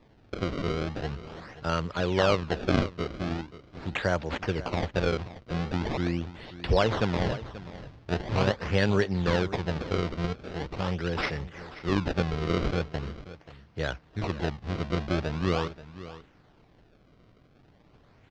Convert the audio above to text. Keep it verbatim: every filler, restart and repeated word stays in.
and um, I love the fact that he, he travels to the cafe in D C twice a month with handwritten notes and for Congress and reads them and yeah, he's a good, he's a good dude and real.